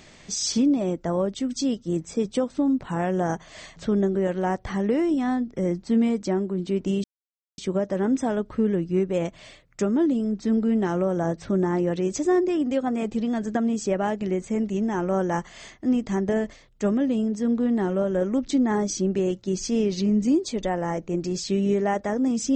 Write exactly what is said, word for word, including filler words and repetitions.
시내 더 죽지기 체 쪽손 팔라 추는 거라 탈려야 주메 장군주디 슈가다람살 쿠르 유베 조물링 중군 나로라 추나 요리 차산데 인디간에 드링아 자담니 셰바길레 첸디 나로라 니 탄데 조물링 중군 나로라 룹지나 신베 기시 린진 치라라 덴디 슈유라 당능